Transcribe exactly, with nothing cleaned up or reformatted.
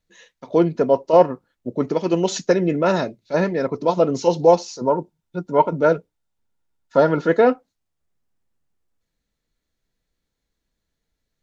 فكنت بضطر، وكنت باخد النص التاني من المنهج، فاهم يعني كنت بحضر انصاص باص برضه، كنت باخد بالي. فاهم الفكره؟